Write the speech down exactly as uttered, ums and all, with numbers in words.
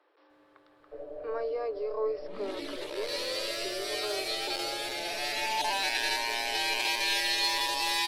Моя геройская академия, первая серия.